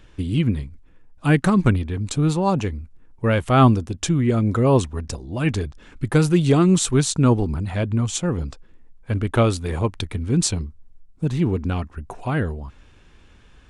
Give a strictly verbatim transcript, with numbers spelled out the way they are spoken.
The evening, I accompanied him to his lodging, where I found that the two young girls were delighted because the young Swiss nobleman had no servant, and because they hoped to convince him that he would not require one.